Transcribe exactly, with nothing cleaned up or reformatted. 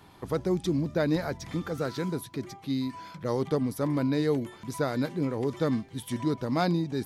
fataucin mutane a cikin kasashen da suke ciki. Rahoton musamman na yau bisa naɗin rahoton Studio Tamani da